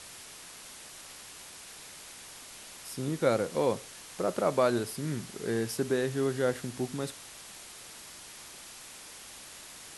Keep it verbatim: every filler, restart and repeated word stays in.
Sim, cara. Ó, para trabalho assim, é, C B R eu já acho um pouco mais